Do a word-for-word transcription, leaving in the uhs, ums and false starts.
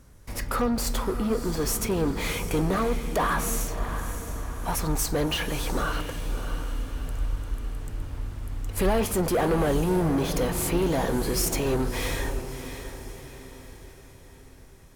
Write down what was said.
konstruierten System genau das, was uns menschlich macht. Vielleicht sind die Anomalien nicht der Fehler im System,